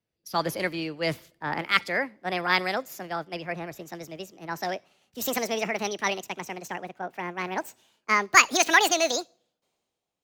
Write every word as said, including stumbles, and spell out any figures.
saw this interview with uh, an actor named Ryan Reynolds. Some of y'all have maybe heard him or seen some of his movies. And also, if you've seen some of his movies or heard of him, you probably didn't expect my sermon to start with a quote from Ryan Reynolds. Um, but he was promoting his new movie,